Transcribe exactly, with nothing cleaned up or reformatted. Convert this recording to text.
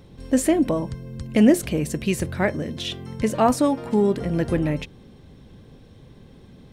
The sample, in this case a piece of cartilage, is also cooled in liquid nitrogen.